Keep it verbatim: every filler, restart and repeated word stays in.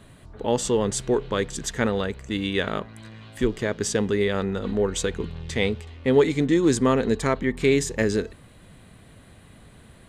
Also on sport bikes, it's kind of like the uh, fuel cap assembly on the motorcycle tank. And what you can do is mount it in the top of your case as a